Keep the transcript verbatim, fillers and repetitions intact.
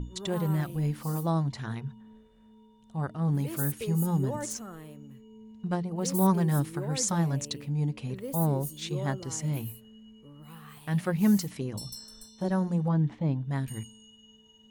stood in that way for a long time, or only for a few moments. But it was long enough for her silence to communicate all she had to say, and for him to feel that only one thing mattered.